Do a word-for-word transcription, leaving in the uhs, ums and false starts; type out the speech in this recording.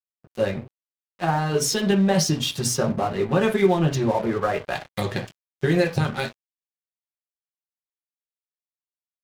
thing. Uh, send a message to somebody. Whatever you want to do, I'll be right back. Okay. During that time, I